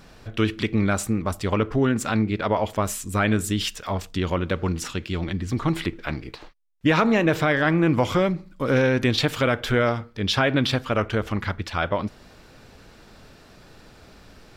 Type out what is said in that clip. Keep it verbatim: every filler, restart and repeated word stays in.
durchblicken lassen, was die Rolle Polens angeht, aber auch was seine Sicht auf die Rolle der Bundesregierung in diesem Konflikt angeht. Wir haben ja in der vergangenen Woche äh, den Chefredakteur, den scheidenden Chefredakteur von Kapital bei uns.